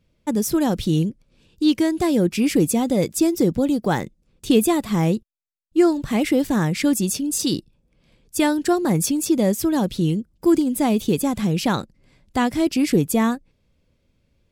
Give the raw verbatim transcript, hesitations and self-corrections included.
大的塑料瓶，一根带有止水夹的尖嘴玻璃管、铁架台，用排水法收集氢气，将装满氢气的塑料瓶固定在铁架台上，打开止水夹，